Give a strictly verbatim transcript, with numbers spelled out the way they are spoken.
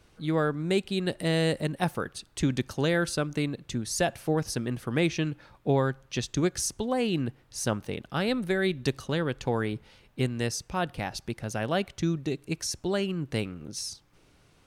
You are making a, an effort to declare something, to set forth some information, or just to explain something. I am very declaratory in this podcast because I like to de- explain things.